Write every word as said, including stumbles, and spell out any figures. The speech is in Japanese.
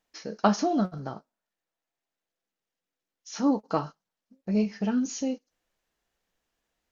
すあ、そうなんだ。そうか。え、フランス